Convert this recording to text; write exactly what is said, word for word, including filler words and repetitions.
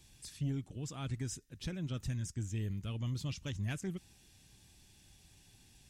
viel großartiges Challenger-Tennis gesehen. Darüber müssen wir sprechen. Herzlich willkommen.